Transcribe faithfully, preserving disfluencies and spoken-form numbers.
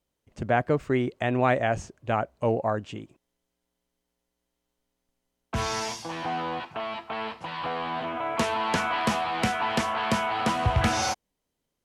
tobacco free N Y S dot org.